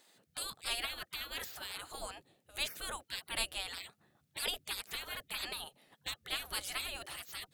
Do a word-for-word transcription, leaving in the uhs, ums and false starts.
तो ऐरावतावर स्वार होऊन विश्वरूपाकडे गेला आणि त्याच्यावर त्याने आपल्या वज्रायुधाचा